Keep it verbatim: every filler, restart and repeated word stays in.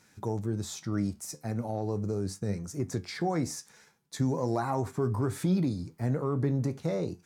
go over the streets and all of those things. It's a choice to allow for graffiti and urban decay.